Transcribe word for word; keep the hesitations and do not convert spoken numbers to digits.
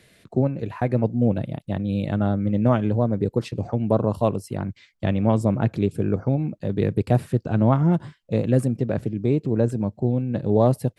تكون الحاجة مضمونة. يعني يعني أنا من النوع اللي هو ما بياكلش لحوم بره خالص. يعني يعني معظم أكلي في اللحوم ب- بكافة أنواعها آه، لازم تبقى في البيت، ولازم أكون واثق